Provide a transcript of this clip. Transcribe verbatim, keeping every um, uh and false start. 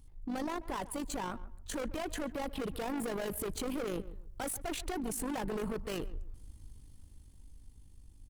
मला काचेच्या छोट्या छोट्या खिडक्यांजवळचे चेहरे अस्पष्ट दिसू लागले होते.